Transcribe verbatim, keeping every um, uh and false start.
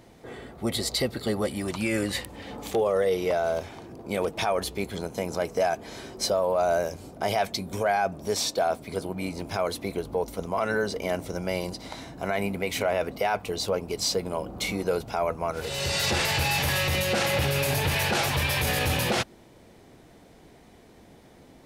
which is typically what you would use for a, uh, you know, with powered speakers and things like that. So uh, I have to grab this stuff because we'll be using powered speakers both for the monitors and for the mains, and I need to make sure I have adapters so I can get signal to those powered monitors.